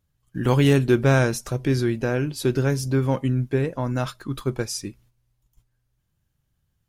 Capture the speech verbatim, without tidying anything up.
L'oriel de base trapézoïdale se dresse devant une baie en arc outrepassé.